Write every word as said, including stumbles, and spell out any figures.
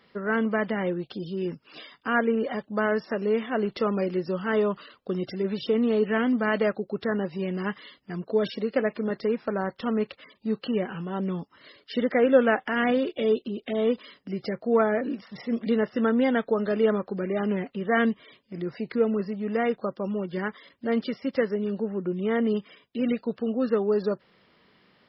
Iran baadaye wiki hii. Ali Akbar Saleh alitoa maelezo hayo kwenye televisheni ya Iran baada ya kukutana Vienna na mkuu wa shirika la kimataifa la Atomic Yukiya Amano. Shirika hilo la I A E A litakuwa linasimamia na kuangalia makubaliano ya Iran yaliyofikiwa mwezi Julai kwa pamoja na nchi sita zenye nguvu duniani ili kupunguza uwezo wa